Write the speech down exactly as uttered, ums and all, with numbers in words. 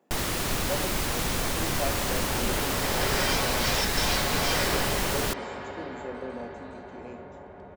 December nineteen eighty-eight.